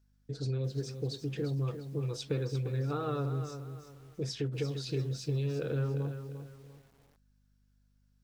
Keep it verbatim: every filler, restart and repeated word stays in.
né? Às vezes você conseguir tirar uma, umas férias remuneradas, esse tipo de auxílio, assim, é, é uma